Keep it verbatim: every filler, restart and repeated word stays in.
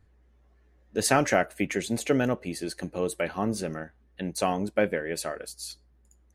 The soundtrack features instrumental pieces composed by Hans Zimmer and songs by various artists.